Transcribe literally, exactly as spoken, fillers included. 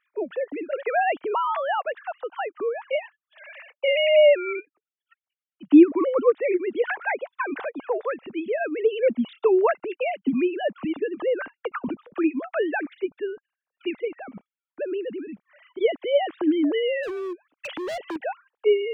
De økonomiske ting, i forhold til det her, men en af de store, det er, at de mener, at fiskerne bliver et gruppe problemer og langsigtede. Det er jo sammen. Hvad mener de med det? Ja, det er sådan en øh, klassiker.